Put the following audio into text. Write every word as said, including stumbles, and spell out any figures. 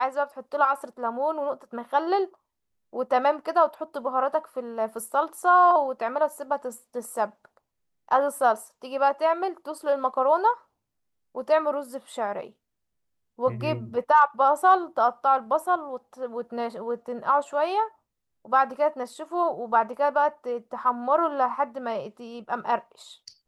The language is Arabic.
عايزه بقى تحط له عصره ليمون ونقطه مخلل وتمام كده، وتحط بهاراتك في ال- في الصلصه وتعملها تسيبها تس- تتسبك. ادي الصلصه. تيجي بقى تعمل تسلق المكرونه وتعمل رز بشعريه، وتجيب مم. بتاع بصل، تقطع البصل وت... وتنش... وتنقعه شويه، وبعد كده تنشفه، وبعد كده بقى ت- تحمره لحد ما يت- يبقى مقرقش.